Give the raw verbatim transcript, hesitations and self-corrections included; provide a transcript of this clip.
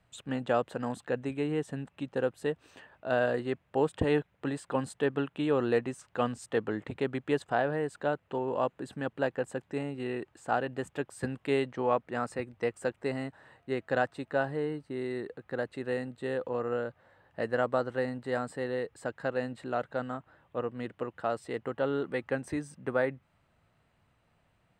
उसमें jobs announce कर दी गई है सिंध की तरफ से। आ, ये पोस्ट है पुलिस कांस्टेबल की और लेडीज़ कांस्टेबल, ठीक है। बीपीएस फाइव है इसका, तो आप इसमें अप्लाई कर सकते हैं। ये सारे डिस्ट्रिक्ट सिंध के जो आप यहाँ से देख सकते हैं, ये कराची का है, ये कराची रेंज और हैदराबाद रेंज, यहाँ से सखर रेंज, लारकाना और मीरपुर खास। ये टोटल वैकेंसीज़ डिवाइड